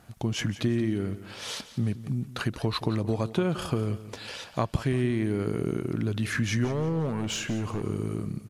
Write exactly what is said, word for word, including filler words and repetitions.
consulté euh, mes très proches collaborateurs. Euh, après euh, la diffusion euh, sur euh,